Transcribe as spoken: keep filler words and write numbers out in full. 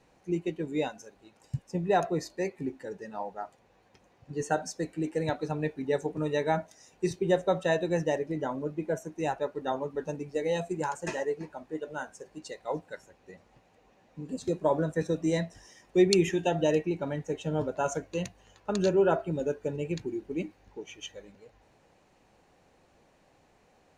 Click है to view answer की, simply आपको इस पर क्लिक कर देना होगा। जैसे आप इस पर क्लिक करेंगे आपके सामने पीडीएफ ओपन हो जाएगा। इस पीडीएफ को आप चाहे तो कैसे डायरेक्टली डाउनलोड भी कर सकते हैं, यहाँ पे आपको डाउनलोड बटन दिख जाएगा, या फिर यहाँ से डायरेक्टली कंप्लीट अपना आंसर की चेकआउट कर सकते हैं। इनके इसकी प्रॉब्लम फेस होती है, कोई भी इशू तो आप डायरेक्टली कमेंट सेक्शन में बता सकते हैं, हम ज़रूर आपकी मदद करने की पूरी पूरी कोशिश करेंगे।